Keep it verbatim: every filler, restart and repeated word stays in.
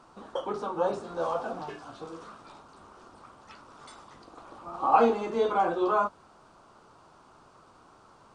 Put some rice in the water. Absolutely.